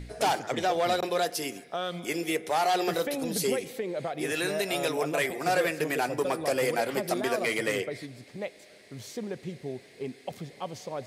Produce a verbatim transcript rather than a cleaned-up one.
அப்படிதான் உலகம் பூரா செய்தி, இந்திய பாராளுமன்றத்துக்கும் செய்தி. இதிலிருந்து நீங்கள் ஒன்றை உணர வேண்டும் என் அன்பு மக்களே, என் அருமை தம்பி தங்கைகளே.